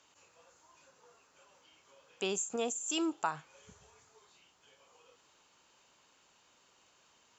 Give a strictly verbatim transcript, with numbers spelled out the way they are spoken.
песня симпа